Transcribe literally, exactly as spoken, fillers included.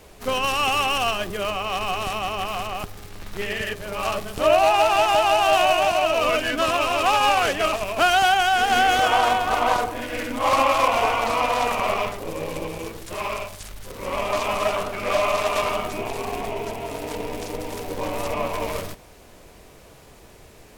Кая,